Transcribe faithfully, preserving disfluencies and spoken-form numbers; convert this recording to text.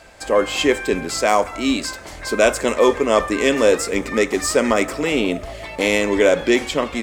start shifting to southeast. So that's going to open up the inlets and make it semi-clean, and we're going to have big chunky